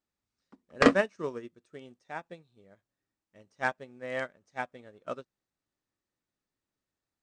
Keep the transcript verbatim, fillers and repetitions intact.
And eventually, between tapping here and tapping there and tapping on the other